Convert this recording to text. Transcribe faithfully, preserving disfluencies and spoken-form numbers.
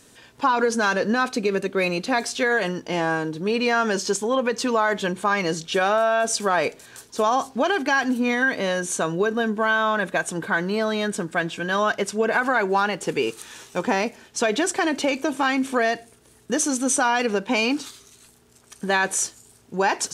Powder's not enough to give it the grainy texture, and, and medium is just a little bit too large, and fine is just right. So I'll, what I've gotten here is some woodland brown, I've got some carnelian, some French vanilla. It's whatever I want it to be, okay? So I just kind of take the fine frit. This is the side of the paint that's wet,